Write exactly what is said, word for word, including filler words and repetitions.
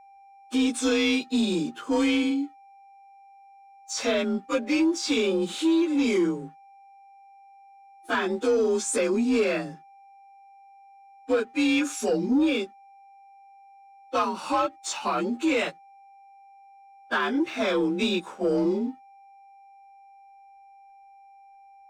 一追一推，情不忍前溪流，反倒小言，不必逢日，當喝慘結，膽頭裂孔。